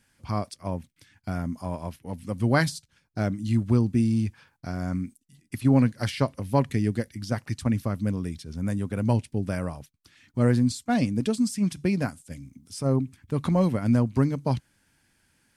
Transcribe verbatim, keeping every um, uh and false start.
part of um, of, of, of the West, um, you will be, um, if you want a, a shot of vodka, you'll get exactly twenty-five milliliters, and then you'll get a multiple thereof. Whereas in Spain, there doesn't seem to be that thing. So they'll come over and they'll bring a bottle